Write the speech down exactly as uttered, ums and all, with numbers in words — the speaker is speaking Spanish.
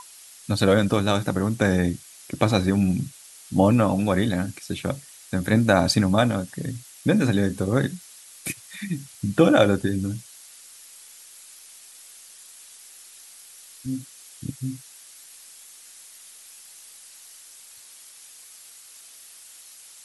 No se lo veo en todos lados esta pregunta de qué pasa si un mono o un gorila, qué sé yo, se enfrenta a sin humano, que ¿de dónde salió esto, güey? En todos lados lo estoy viendo.